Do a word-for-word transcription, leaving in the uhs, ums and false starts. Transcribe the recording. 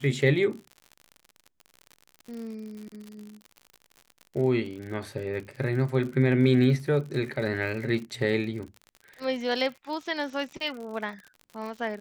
Richelieu. Mm. Uy, no sé de qué reino fue el primer ministro del cardenal Richelieu. Pues yo le puse, no soy segura. Vamos a ver